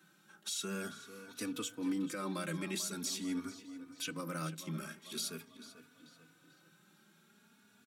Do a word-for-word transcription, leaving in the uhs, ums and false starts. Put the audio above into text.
se těmto vzpomínkám a reminiscencím třeba vrátíme, že se